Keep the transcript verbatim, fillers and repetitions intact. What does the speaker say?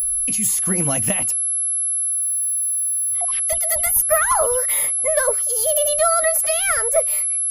Why'd you scream like that? The, the, the scroll! No, you, you don't understand!